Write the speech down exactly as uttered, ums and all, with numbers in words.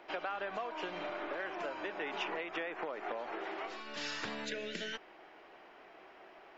About emotion, there's the vintage A J Foyt, Paul.